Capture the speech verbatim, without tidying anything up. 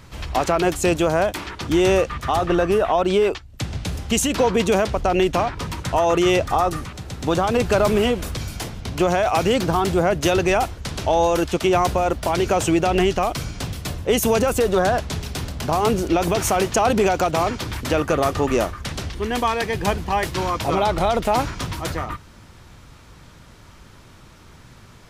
अचानक से जो है ये आग लगी और ये किसी को भी जो है पता नहीं था और ये आग बुझाने क्रम ही जो है अधिक धान जो है जल गया और चूँकि यहाँ पर पानी का सुविधा नहीं था इस वजह से जो है धान लगभग साढ़े चार बीघा का धान जलकर राख हो गया। सुनने वाले के घर था एक तो हमारा घर था। अच्छा।